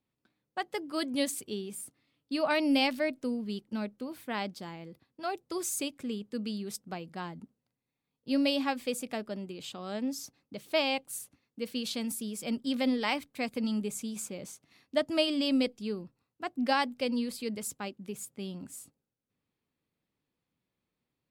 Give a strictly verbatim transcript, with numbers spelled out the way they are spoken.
But the good news is, you are never too weak nor too fragile nor too sickly to be used by God. You may have physical conditions, defects, deficiencies, and even life-threatening diseases that may limit you, but God can use you despite these things.